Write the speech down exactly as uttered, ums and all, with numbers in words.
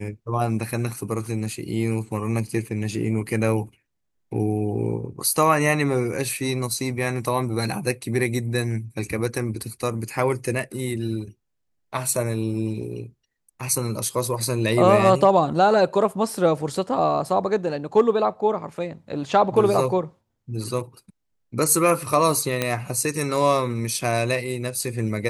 طبعا دخلنا اختبارات الناشئين واتمرنا كتير في الناشئين وكده و... و... بس طبعا يعني ما بيبقاش فيه نصيب، يعني طبعا بيبقى الأعداد كبيرة جدا، فالكباتن بتختار، بتحاول تنقي ال... أحسن ال... أحسن الأشخاص وأحسن اللعيبة اه اه يعني. طبعا. لا لا، الكوره في مصر فرصتها صعبه جدا، لان كله بيلعب كوره، حرفيا الشعب كله بيلعب بالظبط. كوره. بالظبط. بس بقى في خلاص يعني حسيت ان هو مش هلاقي نفسي في المجال